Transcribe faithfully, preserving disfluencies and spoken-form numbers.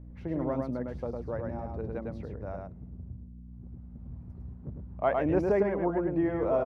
Actually going to run some exercises right now to demonstrate that. All right, in this segment, we're going to do uh,